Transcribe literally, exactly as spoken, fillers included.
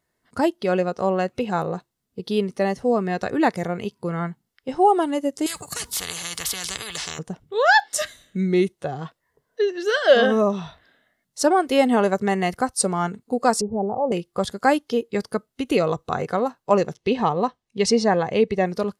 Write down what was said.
Kaikki olivat olleet pihalla ja kiinnittäneet huomiota yläkerran ikkunaan ja huomanneet, että joku katseli heitä sieltä ylhäältä. What? Mitä? Oh. Saman tien he olivat menneet katsomaan, kuka sisällä oli, koska kaikki, jotka piti olla paikalla, olivat pihalla ja sisällä ei pitänyt olla